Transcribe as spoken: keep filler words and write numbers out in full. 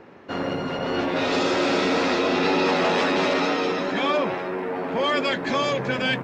Go pour the coal to the